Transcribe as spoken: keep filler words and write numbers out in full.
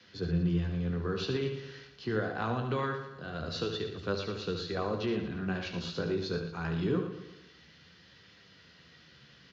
At Indiana University. Kira Allendorf, uh, Associate Professor of Sociology and International Studies at I U.